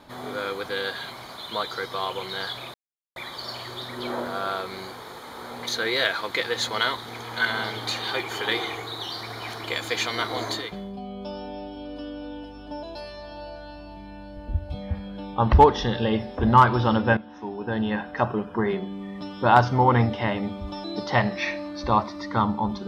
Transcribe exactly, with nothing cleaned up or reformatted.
with a, with a micro barb on there. Um, so yeah, I'll get this one out and hopefully get a fish on that one too. Unfortunately, the night was uneventful with only a couple of bream, but as morning came, the tench started to come onto the